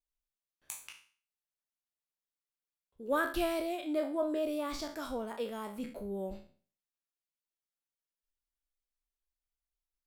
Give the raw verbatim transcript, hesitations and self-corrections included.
Wa kerĩ nĩguo mĩĩrĩ ya Shakahola ĩgathikwo.